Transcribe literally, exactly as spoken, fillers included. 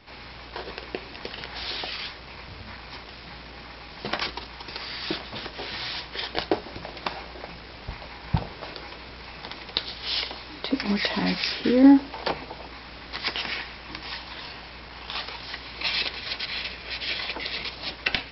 Two more tags here.